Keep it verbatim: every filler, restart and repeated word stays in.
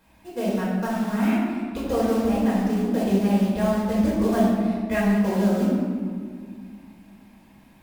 Về mặt văn hóa, chúng tôi luôn thấy bằng chứng về điều này trong tin tức của mình, rằng phụ nữ